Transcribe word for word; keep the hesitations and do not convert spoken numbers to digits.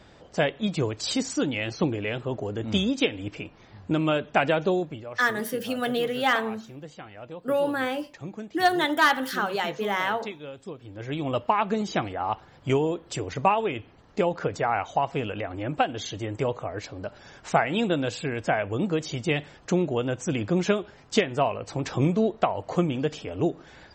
在一九七四年送给联合国的第一件礼品。那么大家都比较 อ่านหนังสือพิมพ์วันนี้หรือยังรู้ไหมเรื่องนั้นกลายเป็นข่าวใหญ่ไปแล้ว这个作品呢是用了八根象牙由九十八位雕刻家呀花费了两年半的时间雕刻而成的，反映的呢是在文革期间中国呢自力更生建造了从成都到昆明的铁路。